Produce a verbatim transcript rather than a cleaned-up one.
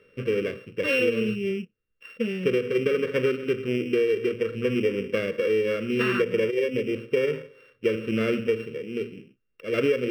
de la situación. Sí, sí. Que depende a lo mejor de, de, tu, de, de, por ejemplo, mi voluntad. Eh, a mí ah. lo probé, me gustó y al final, pues, a la vida me